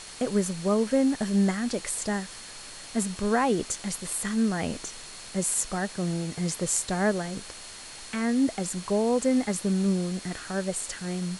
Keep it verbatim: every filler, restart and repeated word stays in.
It was woven of magic stuff, as bright as the sunlight, as sparkling as the starlight, and as golden as the moon at harvest time.